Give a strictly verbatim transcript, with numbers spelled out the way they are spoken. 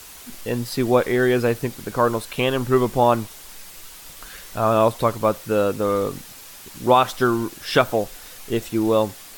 and see what areas I think that the Cardinals can improve upon. Uh, I'll also talk about the, the roster shuffle, if you will.